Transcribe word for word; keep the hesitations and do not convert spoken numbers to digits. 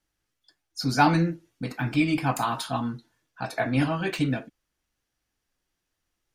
Zusammen mit Angelika Bartram hat er mehrere Kinderbücher.